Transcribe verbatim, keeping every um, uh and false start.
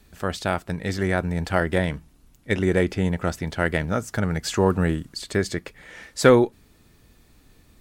first half than Italy had in the entire game. Italy had eighteen across the entire game. That's kind of an extraordinary statistic. So